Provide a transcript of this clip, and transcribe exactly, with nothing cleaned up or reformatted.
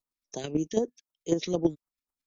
hàbitat és l'abundant